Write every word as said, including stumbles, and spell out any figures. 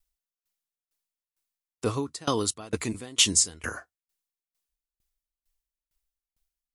The hotel is by the convention center.